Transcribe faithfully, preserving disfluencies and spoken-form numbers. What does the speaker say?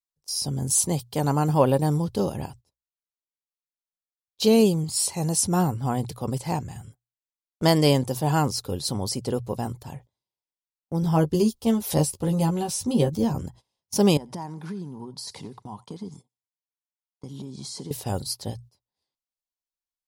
som en snäcka när man håller den mot örat. James, hennes man, har inte kommit hem än. Men det är inte för hans skull som hon sitter upp och väntar. Hon har blicken fäst på den gamla smedjan som är Dan Greenwoods krukmakeri. Det lyser i fönstret.